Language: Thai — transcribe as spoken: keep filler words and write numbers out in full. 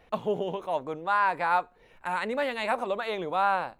โอ้โหขอบคุณมากครับอ่าอันนี้มายังไงครับขับรถมาเองหรือว่า